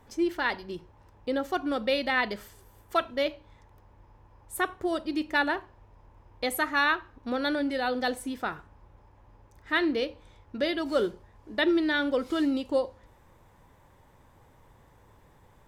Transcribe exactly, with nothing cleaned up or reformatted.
sifaji ɗi ina fotno beydade fotde sappo ɗiɗi kala e saha mo nanodiral ngal sifa hande beydogol damminagol tolni ko